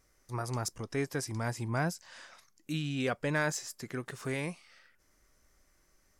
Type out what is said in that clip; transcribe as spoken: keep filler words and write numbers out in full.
más, más protestas y más y más. Y apenas, este, creo que fue